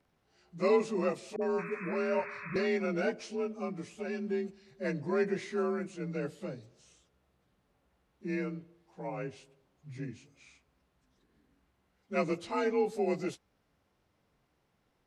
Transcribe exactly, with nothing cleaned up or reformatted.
Those who have served well gain an excellent understanding and great assurance in their faith in Christ Jesus. Now, the title for this